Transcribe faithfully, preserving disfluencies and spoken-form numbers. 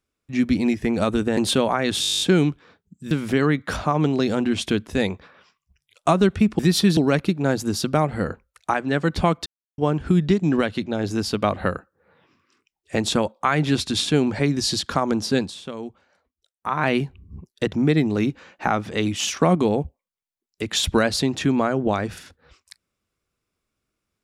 Could you be anything other than? So I assume the very commonly understood thing. Other people, this is recognize this about her. I've never talked to one who didn't recognize this about her. And so I just assume, hey, this is common sense. So I, admittingly, have a struggle expressing to my wife